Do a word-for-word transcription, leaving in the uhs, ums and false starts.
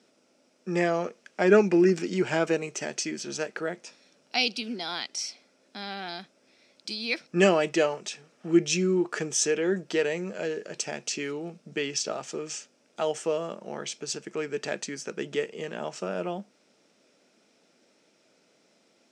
Now, I don't believe that you have any tattoos, is that correct? I do not. Uh, do you? No, I don't. Would you consider getting a, a tattoo based off of Alpha, or specifically the tattoos that they get in Alpha at all?